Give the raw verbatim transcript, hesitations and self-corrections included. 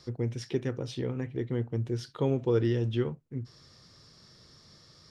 Me cuentes qué te apasiona, quiero que me cuentes cómo podría yo